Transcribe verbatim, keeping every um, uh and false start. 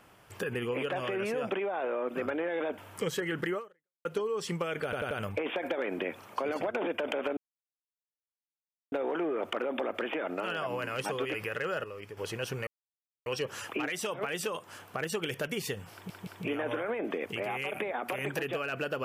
del gobierno. Está cedido en privado, de ah. manera gratuita. O sea que el privado recauda todo sin pagar canon. Exactamente. Con lo cual no se está tratando de boludos, perdón por la expresión, ¿no? No, no, bueno, eso Matuto. Hay que reverlo, ¿viste? Porque si no es un negocio. Para y, eso, para eso, para eso que le estaticen. Y digamos, naturalmente. Y que, aparte, aparte que entre escucha, toda la plata para